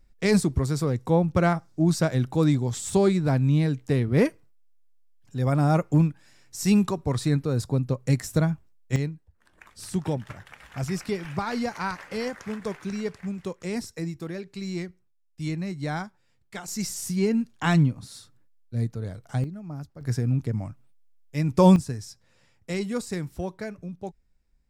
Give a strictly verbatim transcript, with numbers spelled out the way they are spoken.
En su proceso de compra usa el código SOYDANIELTV. Le van a dar un cinco por ciento de descuento extra en su compra. Así es que vaya a e punto clie punto es. Editorial Clie tiene ya casi cien años. La editorial. Ahí nomás para que se den un quemón. Entonces, ellos se enfocan un poco